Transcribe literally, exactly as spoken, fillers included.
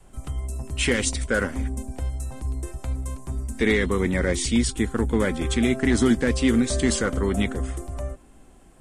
Часть вторая. Требования российских руководителей к результативности сотрудников.